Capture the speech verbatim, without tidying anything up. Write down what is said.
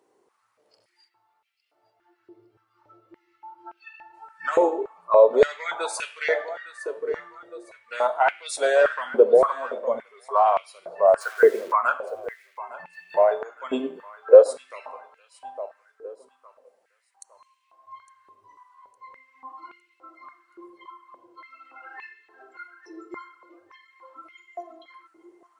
Now uh, we are going to separate, going to separate, going to separate the aqueous layer from the bottom of the conical slabs by separating funnel, separating funnel by opening the stopper.